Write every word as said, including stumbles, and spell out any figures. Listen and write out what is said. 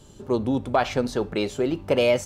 O produto baixando seu preço, ele cresce